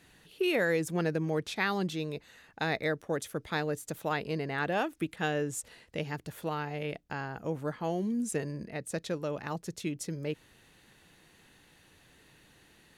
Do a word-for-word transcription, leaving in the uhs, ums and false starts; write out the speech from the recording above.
Here is one of the more challenging uh, airports for pilots to fly in and out of because they have to fly uh, over homes and at such a low altitude to make